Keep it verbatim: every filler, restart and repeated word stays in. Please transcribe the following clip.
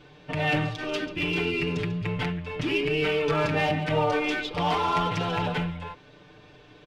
As could be, we were meant for each other.